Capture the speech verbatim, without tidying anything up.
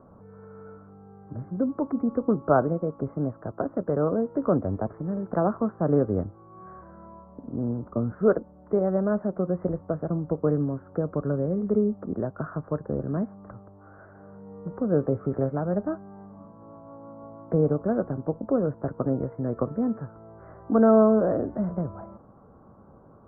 Me siento un poquitito culpable de que se me escapase, pero estoy contenta. Al final el trabajo salió bien. Con suerte, además, a todos se les pasará un poco el mosqueo por lo de Eldrick y la caja fuerte del maestro. No puedo decirles la verdad, pero claro, tampoco puedo estar con ellos si no hay confianza. Bueno, eh, da igual.